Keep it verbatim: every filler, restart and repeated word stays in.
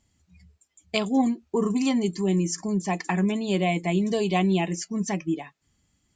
Egun, hurbilen dituen hizkuntzak armeniera eta indo-iraniar hizkuntzak dira.